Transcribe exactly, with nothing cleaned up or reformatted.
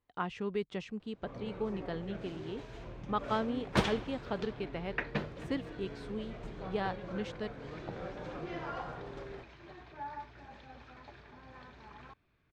آشوب چشم کی پتھری کو نکلنے کے لیے مقامی حلقے خدر کے تحت صرف ایک سوئی یا نشتر